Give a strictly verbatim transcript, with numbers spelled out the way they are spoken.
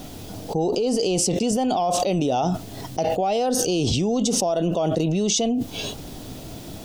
who is a citizen of India acquires a huge foreign contribution